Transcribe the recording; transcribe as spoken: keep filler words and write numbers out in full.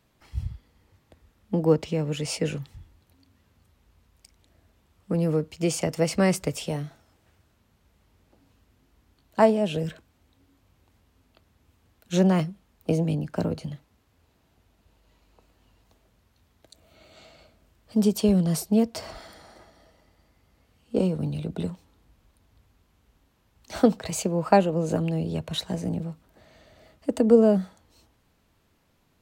Год я уже сижу. У него пятьдесят восьмая статья, а я жир. Жена изменника Родины. Детей у нас нет. Я его не люблю. Он красиво ухаживал за мной, и я пошла за него. Это было